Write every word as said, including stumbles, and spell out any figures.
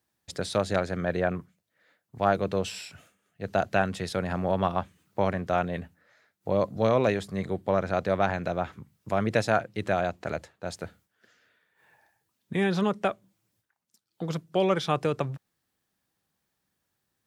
sosiaalisen median vaikutus, ja tämän siis on ihan mun omaa pohdintaa, niin voi, voi olla just niin kuin polarisaatio vähentävä. Vai mitä sä itse ajattelet tästä? Niin en sano, että onko se polarisaatiota